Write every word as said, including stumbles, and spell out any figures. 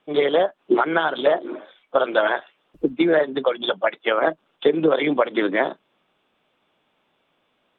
இங்கையில மன்னார்ல பிறந்தவன். தீவிர இந்து காலேஜில் படித்தவன். டென்த்து வரைக்கும் படிச்சிருக்கேன்.